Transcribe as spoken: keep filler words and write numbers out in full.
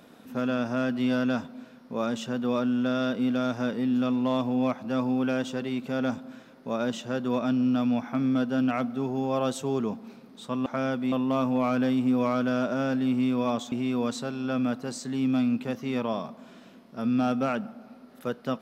فلا هادي له، وأشهد أن لا إله إلا الله وحده لا شريك له، وأشهد أن محمدًا عبده ورسوله صلى الله عليه وعلى آله وصحبه وسلم تسليمًا كثيرًا. أما بعد، فاتقوا